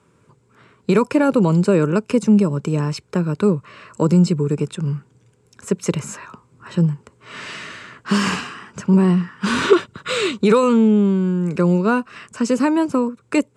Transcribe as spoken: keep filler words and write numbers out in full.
이렇게라도 먼저 연락해 준 게 어디야 싶다가도 어딘지 모르게 좀 씁쓸했어요 하셨는데 하, 정말 이런 경우가 사실 살면서 꽤